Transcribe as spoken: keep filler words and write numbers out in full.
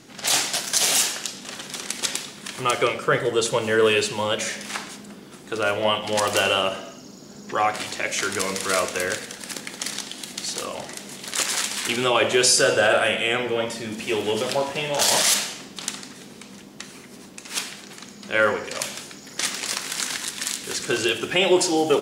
I'm not going to crinkle this one nearly as much because I want more of that uh, rocky texture going throughout there. So, even though I just said that, I am going to peel a little bit more paint off. There we go. Just because if the paint looks a little bit